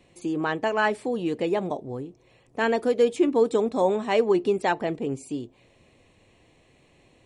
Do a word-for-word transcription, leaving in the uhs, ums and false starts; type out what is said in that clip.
時曼德拉呼籲嘅音樂會，但係佢對川普總統喺會見習近平時